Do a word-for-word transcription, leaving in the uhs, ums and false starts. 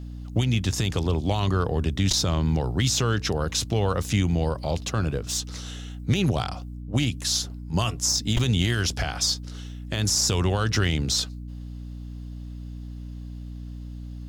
we need to think a little longer or to do some more research or explore a few more alternatives. Meanwhile, weeks, months, even years pass, and so do our dreams.